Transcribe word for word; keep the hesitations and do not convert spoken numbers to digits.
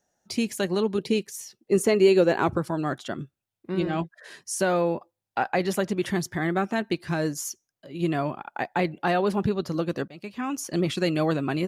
boutiques, like little boutiques in San Diego that outperform Nordstrom, mm. you know? So I, I just like to be transparent about that because, you know, I, I, I always want people to look at their bank accounts and make sure they know where the money